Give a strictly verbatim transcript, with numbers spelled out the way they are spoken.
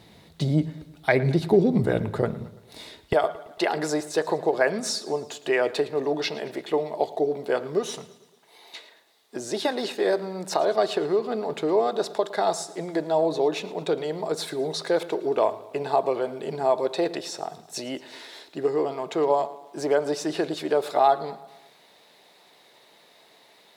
die eigentlich gehoben werden können. Ja, die angesichts der Konkurrenz und der technologischen Entwicklung auch gehoben werden müssen. Sicherlich werden zahlreiche Hörerinnen und Hörer des Podcasts in genau solchen Unternehmen als Führungskräfte oder Inhaberinnen, Inhaber tätig sein. Sie, liebe Hörerinnen und Hörer, Sie werden sich sicherlich wieder fragen,